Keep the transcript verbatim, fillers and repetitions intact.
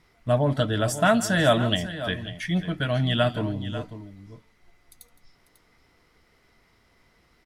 La volta della stanza è a lunette, cinque per ogni lato lungo.